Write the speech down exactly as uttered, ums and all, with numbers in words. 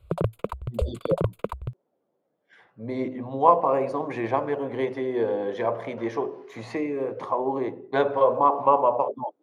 Mais moi, par exemple, j'ai jamais regretté, heu, j'ai appris des choses. Tu sais, heu, Traoré, heu, pas Ma Mama, pardon.